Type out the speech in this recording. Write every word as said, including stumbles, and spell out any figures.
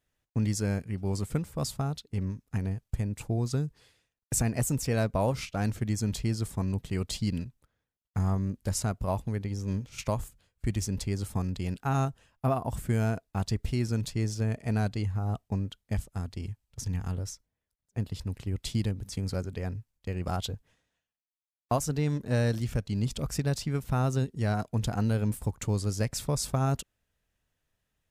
Und diese Ribose fünf Phosphat, eben eine Pentose, ist ein essentieller Baustein für die Synthese von Nukleotiden. Ähm, deshalb brauchen wir diesen Stoff für die Synthese von D N A, aber auch für A T P-Synthese, N A D H und F A D. Das sind ja alles endlich Nukleotide bzw. deren Derivate. Außerdem äh, liefert die nicht-oxidative Phase ja unter anderem Fructose sechs Phosphat